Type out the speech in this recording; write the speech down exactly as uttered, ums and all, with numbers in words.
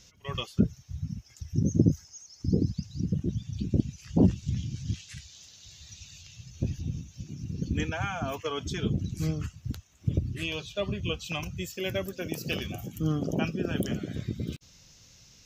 broad আছে నిన్న ఒకరు వచ్చారు ఈ వచ్చేటప్పుడు ఇట్లా వచ్చినాం తీసుకెళ్లేటప్పుడు ఇట్లా తీసుకెళ్ళినా కన్ఫ్యూజ్ అయిపోయినా